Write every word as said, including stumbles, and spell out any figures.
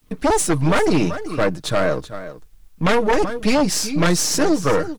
"A piece of money!" cried the child. "My white piece, my silver!